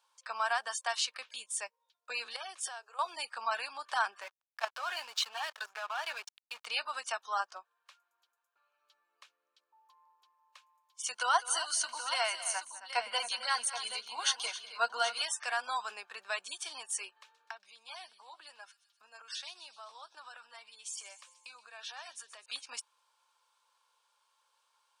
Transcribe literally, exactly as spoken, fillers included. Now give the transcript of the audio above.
комара-доставщика пиццы, появляются огромные комары-мутанты, которые начинают разговаривать и требовать оплату. Ситуация усугубляется, когда гигантские лягушки во главе с коронованной предводительницей обвиняют гоблинов в нарушении болотного равновесия и угрожают затопить мастерскую.